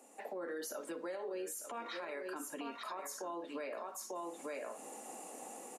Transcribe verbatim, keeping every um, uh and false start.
Headquarters of the railway spot hire company Cotswold Rail. Cotswold Rail.